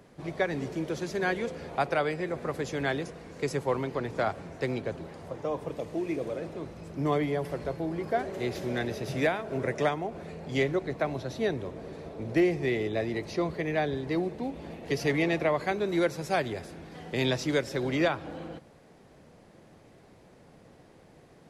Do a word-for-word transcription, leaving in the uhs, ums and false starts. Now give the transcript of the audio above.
En distintos escenarios a través de los profesionales que se formen con esta tecnicatura. ¿Faltaba oferta pública para esto? No había oferta pública, es una necesidad, un reclamo, y es lo que estamos haciendo desde la Dirección General de U T U, que se viene trabajando en diversas áreas, en la ciberseguridad,